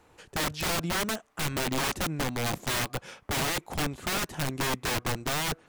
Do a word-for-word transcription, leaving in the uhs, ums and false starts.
در جریان عملیات ناموفق برای کنترل تنگه داربندر